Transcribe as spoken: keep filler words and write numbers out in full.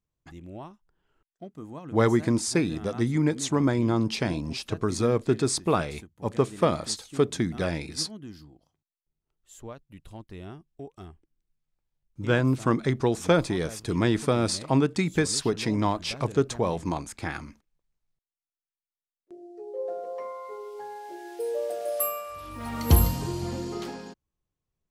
where we can see that the units remain unchanged to preserve the display of the first for two days. Then from April thirtieth to May first on the deepest switching notch of the twelve-month cam.